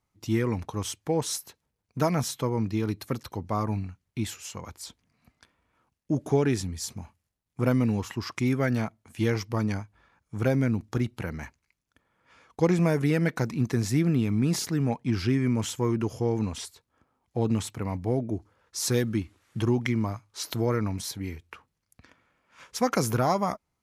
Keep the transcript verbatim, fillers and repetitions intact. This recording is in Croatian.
tijelom kroz post, danas s tobom dijeli tvrtko barun Isusovac. U korizmi smo, vremenu osluškivanja, vježbanja, vremenu pripreme. Korizma je vrijeme kad intenzivnije mislimo i živimo svoju duhovnost, odnos prema Bogu, sebi, drugima, stvorenom svijetu. Svaka zdrava